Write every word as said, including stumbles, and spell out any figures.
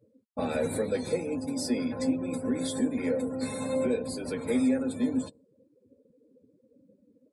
Live from the K A T C T V three studios, this is Acadiana's News.